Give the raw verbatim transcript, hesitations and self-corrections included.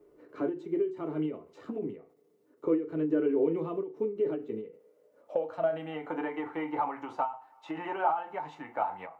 가르치기를 잘하며 참으며 거역하는 자를 온유함으로 훈계할지니 혹 하나님이 그들에게 회개함을 주사 진리를 알게 하실까 하며